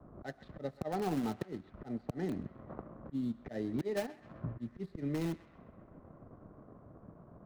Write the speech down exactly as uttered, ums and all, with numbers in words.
expressaven el mateix pensament i que hi era difícilment